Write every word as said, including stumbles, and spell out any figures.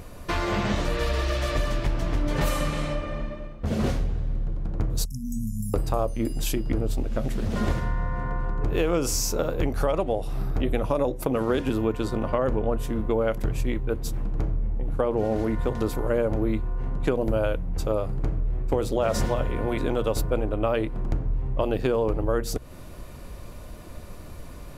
The top sheep units in the country. It was uh, incredible. You can hunt from the ridges, which isn't hard, but once you go after a sheep, it's incredible. When we killed this ram, we killed him at uh, for his last light, and we ended up spending the night on the hill in emergency.